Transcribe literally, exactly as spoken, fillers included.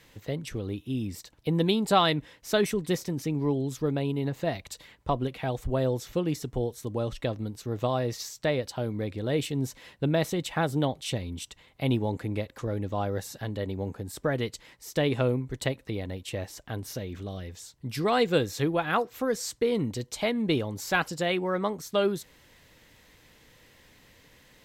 eventually eased. In the meantime, social distancing rules remain in effect. Public Health Wales fully supports the Welsh Government's revised stay-at-home regulations. The message has not changed. Anyone can get coronavirus and anyone can spread it. Stay home, protect the N H S and save lives. Drivers who were out for a spin to Tenby on Saturday were amongst those